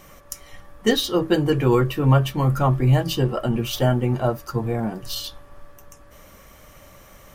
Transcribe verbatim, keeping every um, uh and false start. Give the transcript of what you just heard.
This opened the door to a much more comprehensive understanding of coherence.